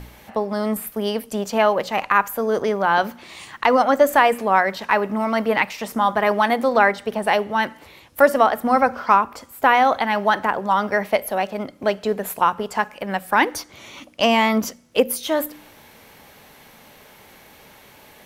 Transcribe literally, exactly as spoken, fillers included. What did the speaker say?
balloon sleeve detail, which I absolutely love. I went with a size large. I would normally be an extra small, but I wanted the large because I want, first of all, it's more of a cropped style and I want that longer fit so I can like do the sloppy tuck in the front. And it's just,